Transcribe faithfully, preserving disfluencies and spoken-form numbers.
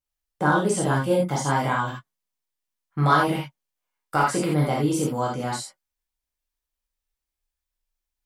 Talvisodan kenttäsairaala. Maire, kaksikymmentäviisivuotias.